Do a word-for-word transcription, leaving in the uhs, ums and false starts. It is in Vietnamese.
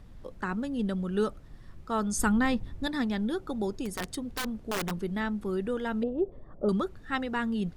tám mươi nghìn đồng một lượng. Còn sáng nay, Ngân hàng Nhà nước công bố tỷ giá trung tâm của đồng Việt Nam với đô la Mỹ ở mức hai mươi ba nghìn